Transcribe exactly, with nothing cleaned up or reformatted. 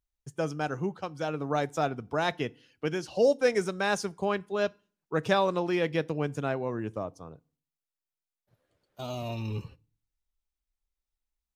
It doesn't matter who comes out of the right side of the bracket. But this whole thing is a massive coin flip. Raquel and Aaliyah get the win tonight. What were your thoughts on it? Um,